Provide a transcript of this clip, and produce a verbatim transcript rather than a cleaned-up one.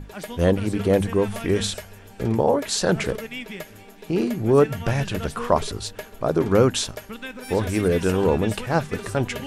Then he began to grow fierce and more eccentric. He would batter the crosses by the roadside, for he lived in a Roman Catholic country.